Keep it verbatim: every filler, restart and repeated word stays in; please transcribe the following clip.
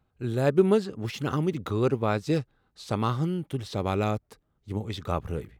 لیبہِ منٛز وُچھنہٕ آمٕتۍ غٲر واضح سماہن تُلۍ سوالات یِمو ٲسۍ گھابرٲوۍ ۔